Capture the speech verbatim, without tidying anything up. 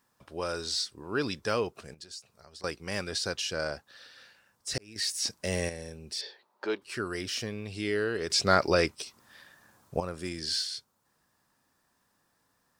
was really dope. And just, I was like, man, there's such uh, taste and good curation here. It's not like one of these